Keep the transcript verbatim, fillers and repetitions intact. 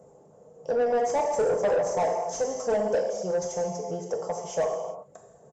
In an attempt to avoid a fight, Chen claimed that he was trying to leave the coffee shop.